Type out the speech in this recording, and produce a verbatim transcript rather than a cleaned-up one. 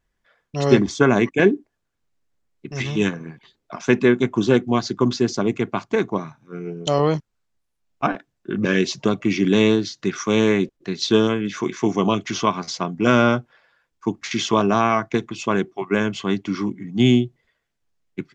J'étais ouais. le seul avec elle. Et mm-hmm. puis, euh, en fait, elle, elle causait avec moi. C'est comme si elle savait qu'elle partait, quoi. Euh, ah ouais? Ouais. Ben, c'est toi que je laisse, tes frères, tes soeurs. Il faut, il faut vraiment que tu sois rassembleur. Il faut que tu sois là, quels que soient les problèmes, soyez toujours unis. Et puis,